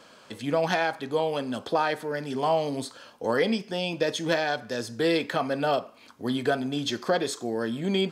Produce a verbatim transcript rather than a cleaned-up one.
If you don't have to go and apply for any loans or anything that you have that's big coming up where you're going to need your credit score, you need